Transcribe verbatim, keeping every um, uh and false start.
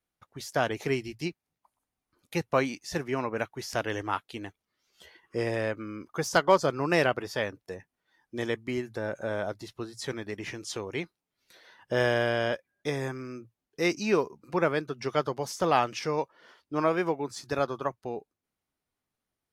acquistare crediti che poi servivano per acquistare le macchine. Ehm, questa cosa non era presente nelle build eh, a disposizione dei recensori, eh, ehm, e io, pur avendo giocato post lancio, non avevo considerato troppo